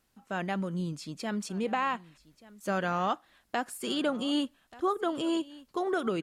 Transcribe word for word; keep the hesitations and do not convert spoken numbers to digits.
vào năm một nghìn chín trăm chín mươi ba. Do đó, bác sĩ đông y, thuốc đông y cũng được đổi